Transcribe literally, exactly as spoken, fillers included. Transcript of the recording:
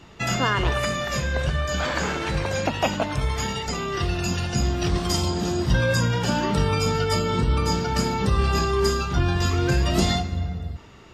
Promise.